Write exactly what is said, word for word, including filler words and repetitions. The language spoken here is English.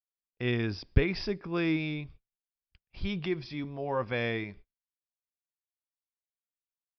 is basically he gives you more of a